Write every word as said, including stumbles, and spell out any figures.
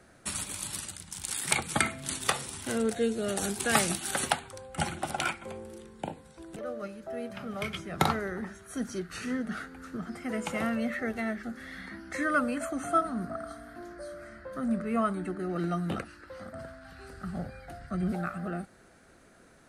还有这个带，觉得我一堆她老姐妹儿自己织的。老太太闲着没事干，说织了没处放嘛，说你不要你就给我扔了，然后我就会拿回来。